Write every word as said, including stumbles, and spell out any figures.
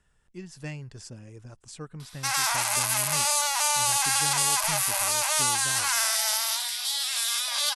It is vain to say that the circumstances have been unique, and that the general principle is still valid.